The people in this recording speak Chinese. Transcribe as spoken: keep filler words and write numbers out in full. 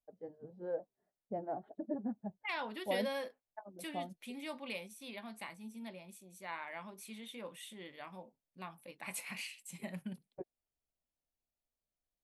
简直是天哪！对啊，我就觉得就是平时又不联系，然后假惺惺的联系一下，然后其实是有事，然后浪费大家时间。